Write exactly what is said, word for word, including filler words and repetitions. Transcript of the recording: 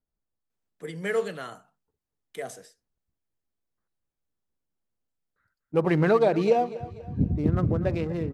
Primero que nada, ¿qué haces? Lo primero que haría, teniendo en cuenta que es de